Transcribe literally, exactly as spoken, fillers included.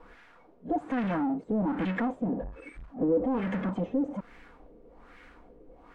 Постоянно, все время перекосило. Вот, и это путешествие